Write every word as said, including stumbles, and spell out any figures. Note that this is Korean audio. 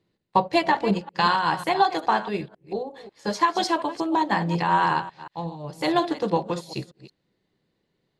뷔페다 보니까 샐러드 바도 있고, 그래서 샤브샤브뿐만 아니라 어, 샐러드도 먹을 수 있고